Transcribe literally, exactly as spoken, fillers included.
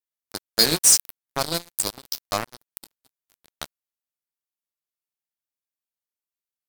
Fels fallen Sonnenstrahlen.